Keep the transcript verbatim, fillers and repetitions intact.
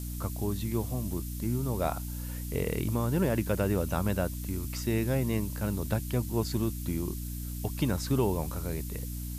加工事業本部っていうのが、えー、今までのやり方ではダメだっていう既成概念からの脱却をするっていう大きなスローガンを掲げて